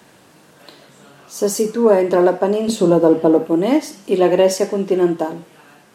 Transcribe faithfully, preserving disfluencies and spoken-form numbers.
Se situa entre la península del Peloponès i la Grècia continental.